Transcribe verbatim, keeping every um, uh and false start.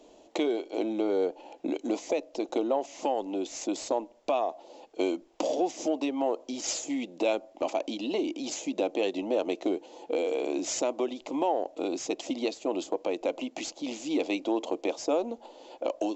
que le, le, le fait que l'enfant ne se sente pas euh, profondément issu d'un, enfin il est issu d'un père et d'une mère, mais que euh, symboliquement euh, cette filiation ne soit pas établie puisqu'il vit avec d'autres personnes, euh, au,